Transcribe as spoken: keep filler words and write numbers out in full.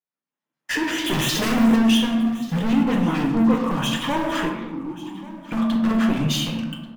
Fyftjin streekbussen ride mei in boekekast fol fieren troch de provinsje.